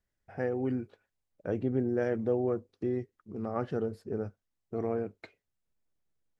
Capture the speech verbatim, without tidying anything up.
حاول اجيب اللاعب دوت ايه من عشر اسئلة. ايه رأيك؟